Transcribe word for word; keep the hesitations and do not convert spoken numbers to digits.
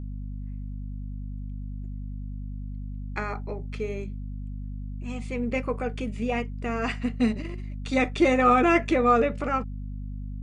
Ah, ok. Eh, se mi becco qualche zietta chiacchierona che vuole proprio